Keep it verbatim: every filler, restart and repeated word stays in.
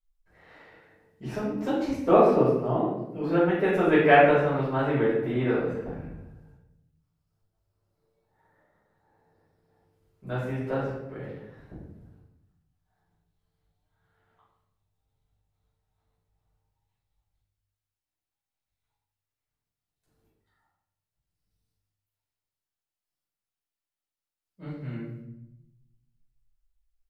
Y son, son chistosos, ¿no? Usualmente estos de cartas son los más divertidos. No, sí está súper. Ujú.